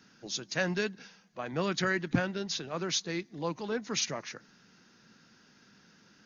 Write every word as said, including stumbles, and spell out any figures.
It's attended by military dependents and other state and local infrastructure.